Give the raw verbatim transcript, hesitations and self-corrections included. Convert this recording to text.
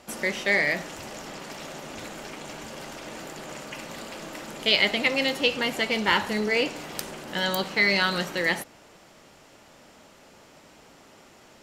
For sure. Okay, I think I'm gonna take my second bathroom break, and then we'll carry on with the rest.